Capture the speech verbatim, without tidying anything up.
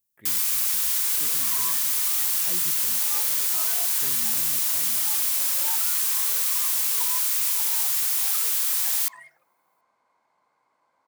Credit ꯑꯁꯤ ꯁꯤꯖꯤꯟꯅꯕ ꯌꯥꯗꯦ꯫ ꯑꯩꯒꯤ ꯕꯦꯡꯛ ꯑꯦꯀꯥꯎꯟꯠꯇ ꯁꯦꯜ ꯃꯔꯥꯡ ꯀꯥꯏꯅ